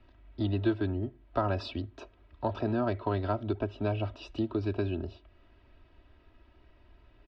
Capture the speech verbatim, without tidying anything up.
Il est devenu, par la suite, entraîneur et chorégraphe de patinage artistique aux États-Unis.